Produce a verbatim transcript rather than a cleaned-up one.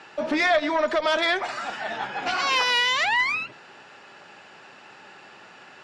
Pierre, you want to come out here?